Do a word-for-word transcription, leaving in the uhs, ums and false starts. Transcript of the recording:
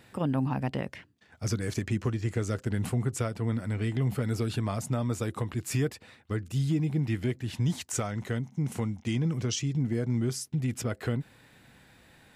Gründung Holger Dilk. Also der F D P-Politiker sagte den Funke-Zeitungen, eine Regelung für eine solche Maßnahme sei kompliziert, weil diejenigen, die wirklich nicht zahlen könnten, von denen unterschieden werden müssten, die zwar können,